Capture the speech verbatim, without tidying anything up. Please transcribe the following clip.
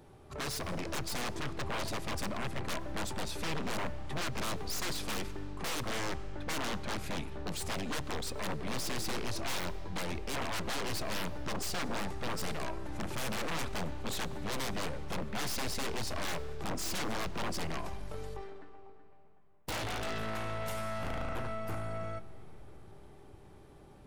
Press on the outside terug de cross van Zuid-Afrika, postbus vier nul twee drie zes vijf, Kroger twee nul twee vier. Of stuur je e-post aan B C C S A bij N A B S A punt C O punt Z A. Voor verdere inligting bezoek w w w punt b c c s a punt c o punt z a.